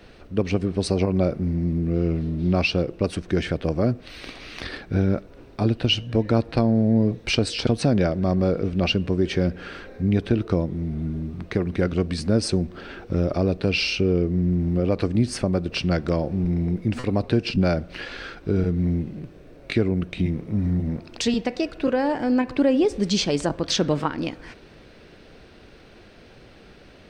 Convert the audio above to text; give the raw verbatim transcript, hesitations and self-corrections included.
dobrze wyposażone nasze placówki oświatowe, ale też bogatą przestrzeń kształcenia. Mamy w naszym powiecie nie tylko kierunki agrobiznesu, ale też ratownictwa medycznego, informatyczne, kierunki. Czyli takie, które, na które jest dzisiaj zapotrzebowanie.